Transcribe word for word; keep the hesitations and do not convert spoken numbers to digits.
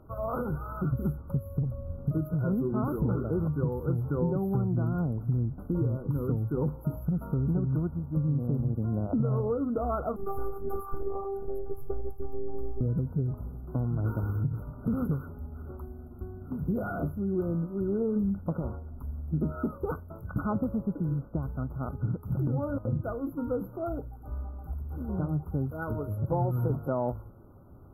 It's absolutely Joel. It's Joel. It's Joel. No one died. Yeah, no, it's Joel. No, George is just narrating that. No, I'm not. I'm not. Yeah, okay. Oh my god. Yes, we win. We win. Okay. How does it be stacked on top? What? That was the best part. That was so That was bullshit, though.